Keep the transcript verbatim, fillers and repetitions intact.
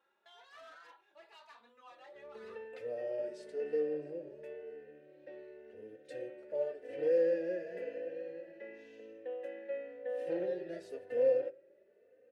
Christ alone, who took on flesh, fullness of God.